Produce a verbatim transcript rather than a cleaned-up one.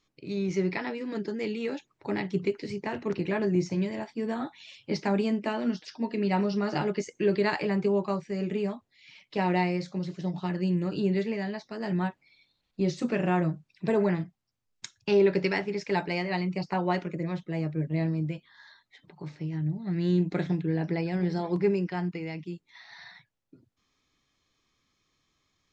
Y se ve que han habido un montón de líos con arquitectos y tal, porque claro, el diseño de la ciudad está orientado, nosotros como que miramos más a lo que, es- lo que era el antiguo cauce del río, que ahora es como si fuese un jardín, ¿no? Y entonces le dan la espalda al mar. Y es súper raro. Pero bueno, eh, lo que te iba a decir es que la playa de Valencia está guay porque tenemos playa, pero realmente es un poco fea, ¿no? A mí, por ejemplo, la playa no es algo que me encante de aquí.